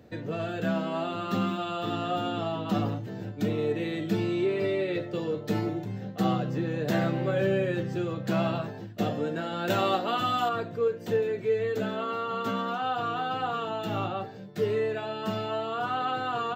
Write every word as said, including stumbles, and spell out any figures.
भरा मेरे लिए तो तू आज है मर चुका, अब ना रहा कुछ गिला।